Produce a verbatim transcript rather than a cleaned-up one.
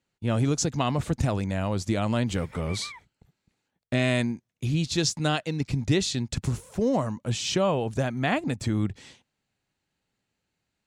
You know, he looks like Mama Fratelli now, as the online joke goes. And he's just not in the condition to perform a show of that magnitude.